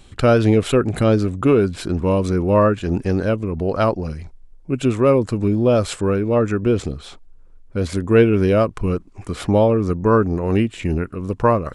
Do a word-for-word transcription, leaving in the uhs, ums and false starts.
Advertising of certain kinds of goods involves a large and inevitable outlay, which is relatively less for a larger business, as the greater the output, the smaller the burden on each unit of the product.